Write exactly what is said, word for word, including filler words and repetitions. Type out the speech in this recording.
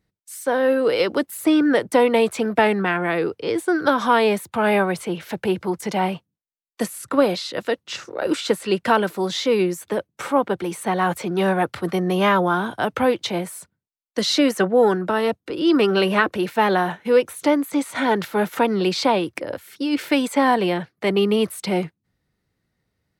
So it would seem that donating bone marrow isn't the highest priority for people today. The squish of atrociously colourful shoes that probably sell out in Europe within the hour approaches. The shoes are worn by a beamingly happy fella who extends his hand for a friendly shake a few feet earlier than he needs to.